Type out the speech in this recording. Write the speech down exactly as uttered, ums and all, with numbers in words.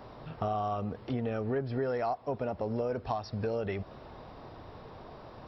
Um, you know, ribs really open up a load of possibility.